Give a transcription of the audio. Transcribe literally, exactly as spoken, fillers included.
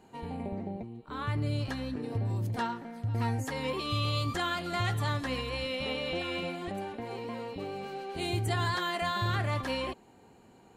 ani enyu gofta kan sein jallatame ija ararake